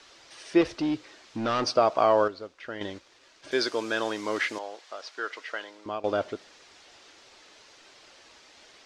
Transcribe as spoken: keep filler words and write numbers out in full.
fifty nonstop hours of training, physical, mental, emotional, uh, spiritual training, modeled after